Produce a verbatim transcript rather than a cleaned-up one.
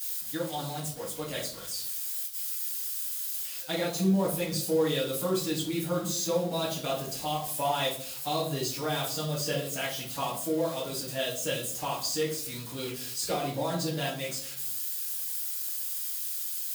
your online sportsbook experts. I got two more things for you. The first is we've heard so much about the top five of this draft. Some have said it's actually top four. Others have had said it's top six if you include Scotty Barnes in that mix.